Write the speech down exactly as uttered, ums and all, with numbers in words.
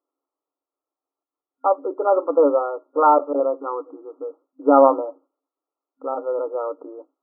अब इतना तो पता होगा क्लास वगैरह क्या होती है, जैसे जावा में क्लास वगैरह क्या होती है।